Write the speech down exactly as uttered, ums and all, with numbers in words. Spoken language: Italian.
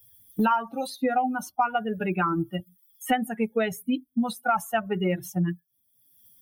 L'altro sfiorò una spalla del brigante, senza che questi mostrasse a vedersene.